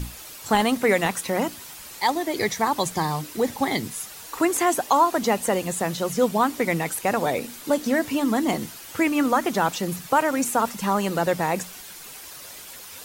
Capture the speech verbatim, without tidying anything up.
Planning for your next trip? Elevate your travel style with Quince. Quince has all the jet-setting essentials you'll want for your next getaway, like European linen, premium luggage options, buttery soft Italian leather bags,